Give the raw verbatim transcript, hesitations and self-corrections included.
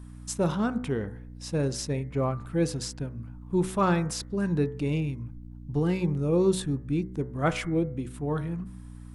It's the hunter, says Saint John Chrysostom, who finds splendid game. Blame those who beat the brushwood before him?